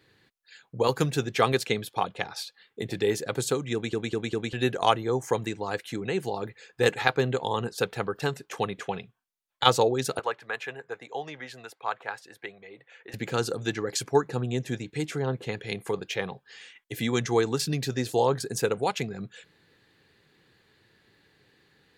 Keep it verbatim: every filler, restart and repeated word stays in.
Welcome to the Chongus Games podcast. In today's episode, you'll be you'll be you'll be you'll be edited audio from the live Q and A vlog that happened on September tenth, twenty twenty. As always, I'd like to mention that the only reason this podcast is being made is because of the direct support coming in through the Patreon campaign for the channel. If you enjoy listening to these vlogs instead of watching them,